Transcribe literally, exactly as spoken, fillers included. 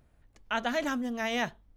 อาจจะให้ทำยังไงอะ